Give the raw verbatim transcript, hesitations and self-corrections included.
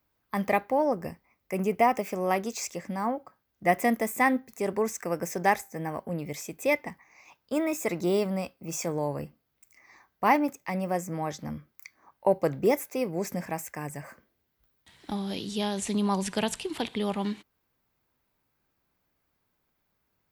антрополога, кандидата филологических наук, доцента Санкт-Петербургского государственного университета Инны Сергеевны Веселовой. Память о невозможном. Опыт бедствий в устных рассказах. Я занималась городским фольклором.